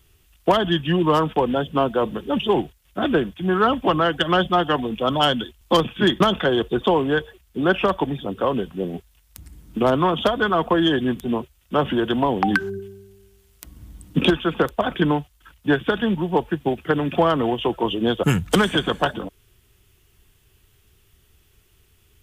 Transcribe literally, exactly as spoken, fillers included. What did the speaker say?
Why did you run for national government? I'm so. And then, to me, run for national government and I or see, Nanka, so yeah, electoral commission counted them. But I know, Saturday, I call you, you know, nothing at the moment. It's just a party, no. There's a certain group of people, Penumquan, also causing yes, and it's just a pattern.